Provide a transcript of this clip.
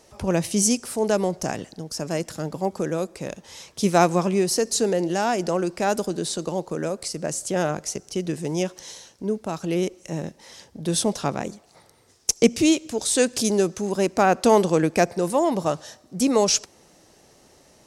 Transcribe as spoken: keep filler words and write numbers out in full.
pour la physique fondamentale. Donc ça va être un grand colloque qui va avoir lieu cette semaine-là, et dans le cadre de ce grand colloque, Sébastien a accepté de venir nous parler de son travail. Et puis, pour ceux qui ne pourraient pas attendre le quatre novembre, dimanche